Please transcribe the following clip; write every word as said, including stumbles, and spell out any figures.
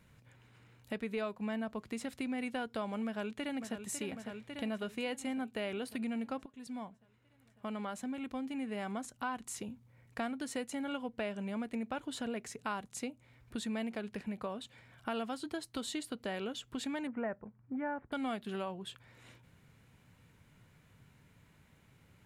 Επιδιώκουμε να αποκτήσει αυτή η μερίδα ατόμων μεγαλύτερη ανεξαρτησία και να δοθεί έτσι ένα τέλος στον κοινωνικό αποκλεισμό. Ονομάσαμε λοιπόν την ιδέα μας Artsy, κάνοντας έτσι ένα λογοπαίγνιο με την υπάρχουσα λέξη Artsy, που σημαίνει καλλιτεχνικός, αλλά βάζοντας το «σι» στο τέλος, που σημαίνει βλέπω, για αυτονόητους λόγους.